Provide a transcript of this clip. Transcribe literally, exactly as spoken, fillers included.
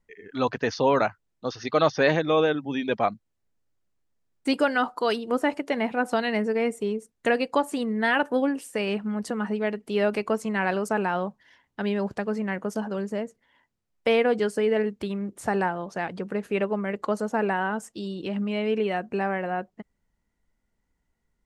lo que te sobra. No sé si conoces lo del budín de pan. Sí conozco y vos sabes que tenés razón en eso que decís. Creo que cocinar dulce es mucho más divertido que cocinar algo salado. A mí me gusta cocinar cosas dulces, pero yo soy del team salado. O sea, yo prefiero comer cosas saladas y es mi debilidad, la verdad.